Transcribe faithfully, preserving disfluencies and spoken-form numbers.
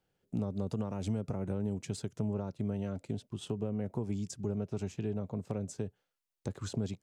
Na, na to narážíme pravidelně, určitě se k tomu vrátíme nějakým způsobem jako víc, budeme to řešit i na konferenci. Tak už jsme říkali,